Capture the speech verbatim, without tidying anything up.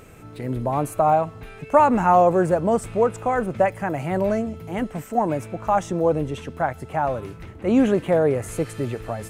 James Bond style. The problem, however, is that most sports cars with that kind of handling and performance will cost you more than just your practicality. They usually carry a six-digit price